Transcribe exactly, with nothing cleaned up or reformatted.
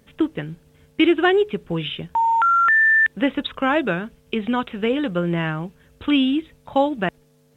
Ступин. Перезвоните позже. The subscriber is not available now. Please call back.